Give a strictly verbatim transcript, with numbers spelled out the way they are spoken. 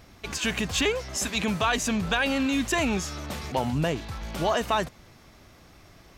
Extra ka-ching so we can buy some banging new things. Well, mate, what if I...